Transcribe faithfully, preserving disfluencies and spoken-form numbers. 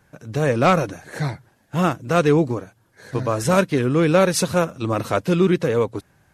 دا یې لاره ده. ها دا دې وګوره، په بازار کې لوی لارې څخه لمر خاته لوري ته یوه